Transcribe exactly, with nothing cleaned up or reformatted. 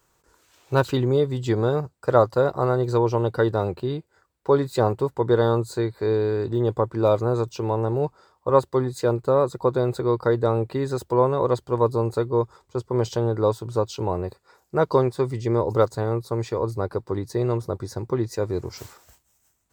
Na filmie widzimy kratę, a na nich założone kajdanki, policjantów pobierających linie papilarne zatrzymanemu oraz policjanta zakładającego kajdanki zespolone oraz prowadzącego przez pomieszczenie dla osób zatrzymanych. Na końcu widzimy obracającą się odznakę policyjną z napisem Policja Wieruszów.